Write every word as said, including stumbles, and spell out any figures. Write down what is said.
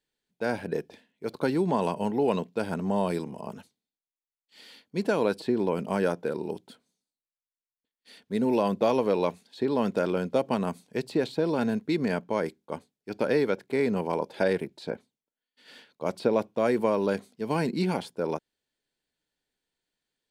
tähdet, jotka Jumala on luonut tähän maailmaan. Mitä olet silloin ajatellut? Minulla on talvella silloin tällöin tapana etsiä sellainen pimeä paikka, jota eivät keinovalot häiritse. Katsella taivaalle ja vain ihastella